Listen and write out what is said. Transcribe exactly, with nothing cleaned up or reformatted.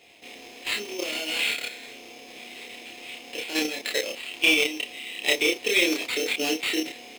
to uh, to find my girl. And I did three M X's, one to